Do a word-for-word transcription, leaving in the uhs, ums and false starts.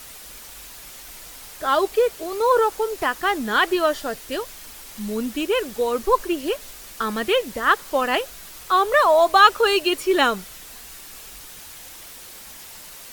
কাউকে কোনো রকম টাকা না দেওয়া সত্ত্বেও মন্দিরের গর্ভগৃহে আমাদের ডাক পড়ায় আমরা অবাক হয়ে গেছিলাম।